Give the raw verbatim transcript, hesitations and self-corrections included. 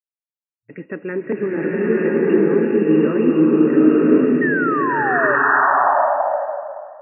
Aquesta planta és un arbust espinós, dioic i